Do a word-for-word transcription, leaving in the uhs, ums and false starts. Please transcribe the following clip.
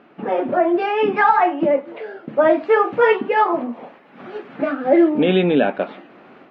నీలి నీలి ఆకాశం.